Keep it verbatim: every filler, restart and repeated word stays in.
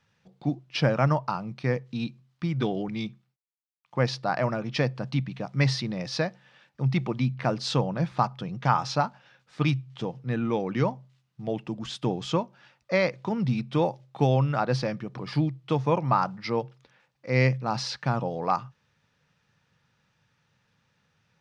c'erano anche i pidoni. Questa è una ricetta tipica messinese, è un tipo di calzone fatto in casa, fritto nell'olio, molto gustoso, e condito con, ad esempio, prosciutto, formaggio e la scarola.